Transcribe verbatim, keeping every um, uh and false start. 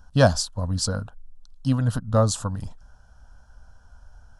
Yes, Bobby said, even if it does for me.